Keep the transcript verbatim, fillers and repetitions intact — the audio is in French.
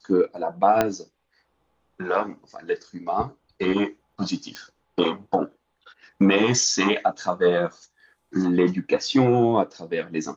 qu'à la base, l'homme, enfin l'être humain, est positif et bon. Mais c'est à travers l'éducation, à travers les